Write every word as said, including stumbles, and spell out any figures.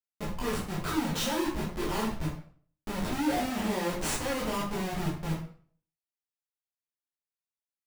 Of course, we could jump with the actor, but he and her started operating.